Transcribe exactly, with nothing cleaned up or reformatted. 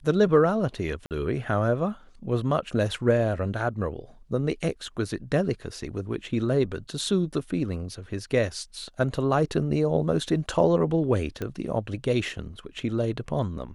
The liberality of Louis, however, was much less rare and admirable than the exquisite delicacy with which he laboured to soothe the feelings of his guests, and to lighten the almost intolerable weight of the obligations which he laid upon them.